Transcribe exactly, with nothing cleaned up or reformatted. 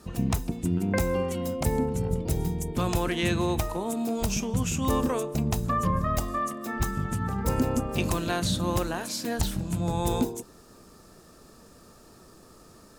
Tu amor llegó como un susurro y con las olas se esfumó.